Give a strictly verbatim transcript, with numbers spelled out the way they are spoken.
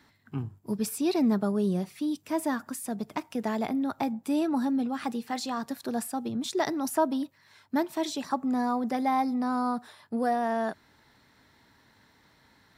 وبالسيرة النبوية في كذا قصة بتأكد على أنه قديه مهم الواحد يفرجي عاطفته للصبي، مش لأنه صبي ما نفرجي حبنا ودلالنا و